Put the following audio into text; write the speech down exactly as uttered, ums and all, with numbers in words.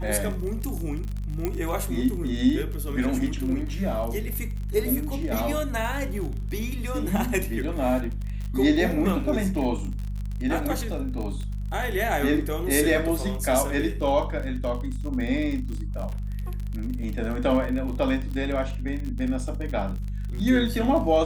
É. Música muito ruim. Muito, eu acho muito e, ruim. E eu, pessoalmente, virou um hit mundial. E ele, fi, ele mundial. ficou bilionário. Bilionário. Sim, bilionário. E ele é muito talentoso. Ele ah, é muito achei... talentoso. Ah, ele é? Eu, ele então eu não ele sei, é musical, ele toca, ele toca instrumentos e tal. Entendeu? Então, o talento dele eu acho que vem, vem nessa pegada. Entendi. E ele tem uma voz